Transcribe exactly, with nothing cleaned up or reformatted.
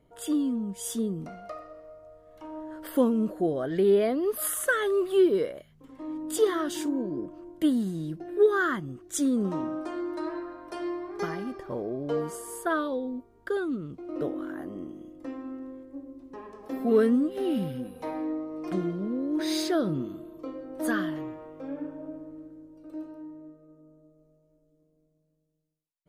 惊心。烽火连三月，家书抵万金。白头搔更短，浑欲不胜簪。